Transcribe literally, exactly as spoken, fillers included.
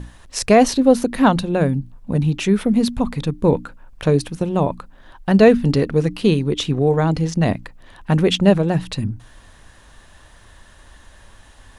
Scarcely was the Count alone when he drew from his pocket a book closed with a lock, and opened it with a key which he wore round his neck, and which never left him.